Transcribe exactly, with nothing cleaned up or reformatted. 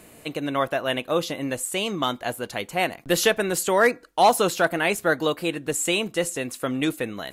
in the North Atlantic Ocean in the same month as the Titanic. The ship in the story also struck an iceberg located the same distance from Newfoundland.